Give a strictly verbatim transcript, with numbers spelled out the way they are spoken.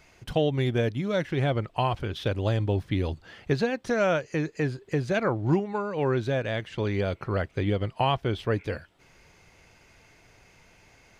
told me that you actually have an office at Lambeau Field. Is that uh, is, is is that a rumor, or is that actually uh, correct that you have an office right there?